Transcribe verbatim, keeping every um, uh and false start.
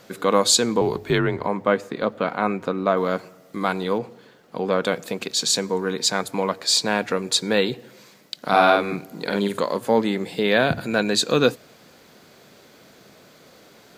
We've got our symbol appearing on both the upper and the lower manual, although I don't think it's a cymbal really, it sounds more like a snare drum to me. Um, and you've got a volume here, and then there's other